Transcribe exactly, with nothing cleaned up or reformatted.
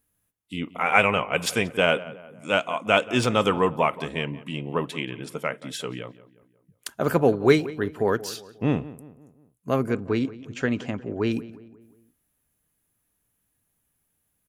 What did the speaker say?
you, I, I don't know. I just think that that uh, that is another roadblock to him being rotated, is the fact he's so young. I have a couple of weight reports. Mm. Love a good weight, training camp weight.